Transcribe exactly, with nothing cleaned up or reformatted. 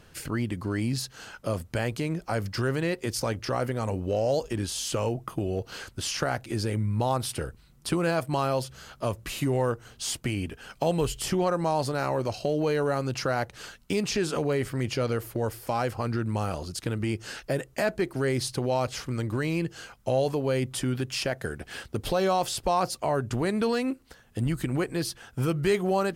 three degrees of banking. I've driven it. It's like driving on a wall. It is so cool. This track is a monster. Two and a half miles of pure speed, almost two hundred miles an hour the whole way around the track, inches away from each other for five hundred miles. It's going to be an epic race to watch from the green all the way to the checkered. The playoff spots are dwindling, and you can witness the big one at